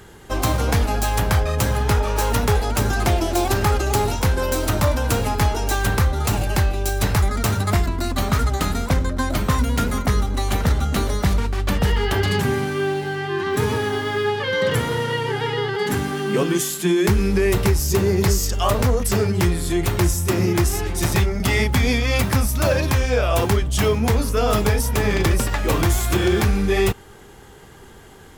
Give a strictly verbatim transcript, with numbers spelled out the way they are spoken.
Yol üstünde gezeriz, altın yüzük isteriz. Sizin gibi kızları avucumuzda besleriz. Yol üstünde